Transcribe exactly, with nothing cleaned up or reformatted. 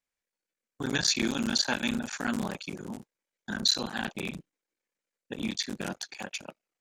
We miss you and miss having a friend like you, and I'm so happy that you two got to catch up.